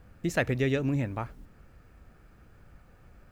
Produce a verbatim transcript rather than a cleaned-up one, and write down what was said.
ที่ใส่เพชรเยอะๆมึงเห็นปะ